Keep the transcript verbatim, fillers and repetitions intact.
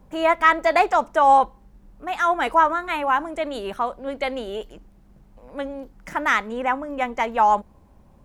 เคลียร์กันจะได้จบจบไม่เอาหมายความว่าไงวะมึงจะหนีเขามึงจะหนีมึงขนาดนี้แล้วมึงยังจะยอม